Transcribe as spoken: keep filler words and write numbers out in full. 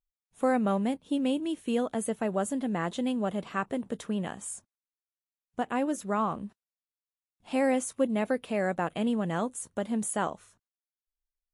For a moment he made me feel as if I wasn't imagining what had happened between us. But I was wrong. Harris would never care about anyone else but himself.